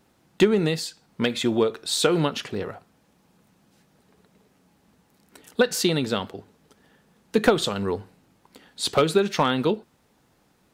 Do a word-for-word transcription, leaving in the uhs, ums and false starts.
Doing this makes your work so much clearer. Let's see an example. The cosine rule. Suppose that a triangle